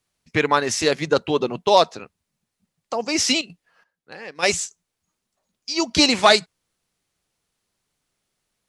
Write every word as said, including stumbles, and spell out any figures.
permanecer a vida toda no Tottenham? Talvez sim, né? Mas e o que ele vai